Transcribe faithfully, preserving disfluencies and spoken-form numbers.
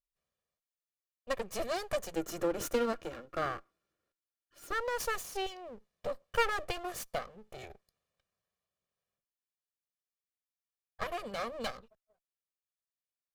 なんか自分たちで自撮りしてるわけやんか。その写真どっから出ましたんっていう。あれなんなん